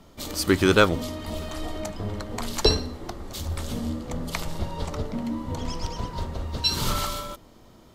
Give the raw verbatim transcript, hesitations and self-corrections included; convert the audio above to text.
Speak of the devil.